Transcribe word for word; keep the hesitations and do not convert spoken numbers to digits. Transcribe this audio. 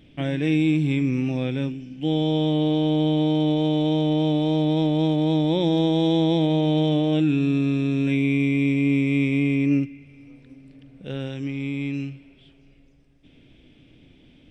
عليهم ولا الضالين آمين.